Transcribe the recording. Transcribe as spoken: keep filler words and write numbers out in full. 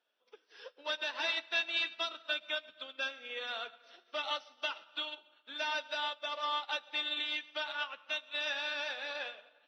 ونهيتني فارتكبت نهيك فأصبحت لا ذا براءة لي فأعتذر